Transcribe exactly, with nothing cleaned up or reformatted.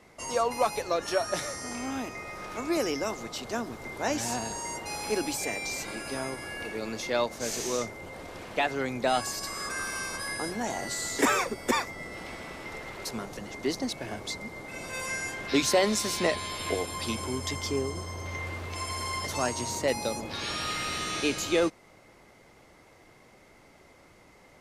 The old rocket launcher. All right. I really love what you've done with the place. Yeah. It'll be sad to see you go. It'll be on the shelf, as it were. Gathering dust. Unless... some unfinished business, perhaps. Loose ends, isn't it? Or people to kill. That's what I just said, Donald. It's your...